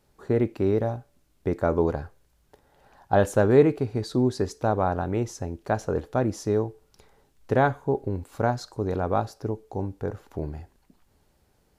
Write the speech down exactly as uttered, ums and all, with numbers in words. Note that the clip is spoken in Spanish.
mujer que era pecadora. Al saber que Jesús estaba a la mesa en casa del fariseo, trajo un frasco de alabastro con perfume.